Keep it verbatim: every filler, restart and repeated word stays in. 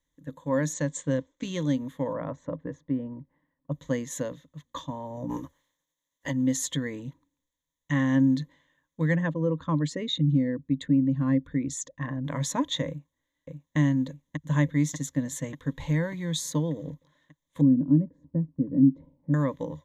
the chorus sets the feeling for us of this being a place of, of calm and mystery. And we're going to have a little conversation here between the high priest and Arsace. And the high priest is going to say, prepare your soul for an unexpected and terrible